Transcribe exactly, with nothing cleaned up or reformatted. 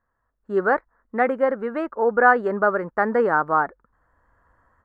இவர் நடிகர் விவேக் ஓபராய் என்பவரின் தந்தை ஆவார்.